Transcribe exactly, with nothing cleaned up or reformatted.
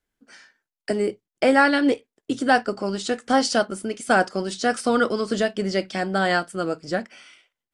Hani el alemle iki dakika konuşacak, taş çatlasın iki saat konuşacak, sonra unutacak, gidecek kendi hayatına bakacak.